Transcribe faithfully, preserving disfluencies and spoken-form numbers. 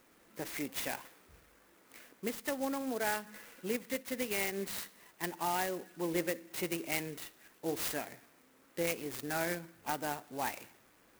the future. Mister Wunungmurra lived it to the end, and I will live it to the end also. There is no other way.